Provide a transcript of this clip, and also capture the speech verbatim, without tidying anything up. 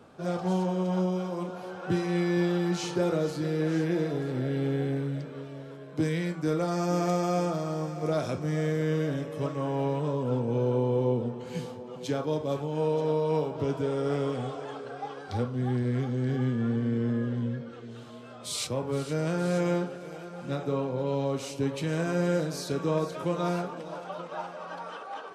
همون بیشتر از این به این دلم رحمی کنم جوابمو بده همین سابقه نداشته که صدات کنم